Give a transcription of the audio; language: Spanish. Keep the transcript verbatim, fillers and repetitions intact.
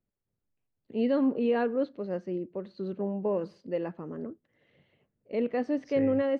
Y, Don, y Albus, pues así por sus rumbos de la fama, ¿no? El caso es que en Sí, una de